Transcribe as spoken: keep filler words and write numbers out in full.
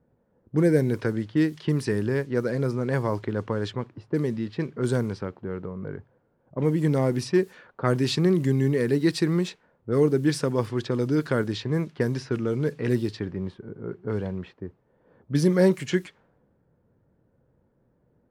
Bu nedenle tabii ki kimseyle ya da en azından ev halkıyla paylaşmak istemediği için özenle saklıyordu onları. Ama bir gün abisi kardeşinin günlüğünü ele geçirmiş ve orada bir sabah fırçaladığı kardeşinin kendi sırlarını ele geçirdiğini öğrenmişti. Bizim en küçük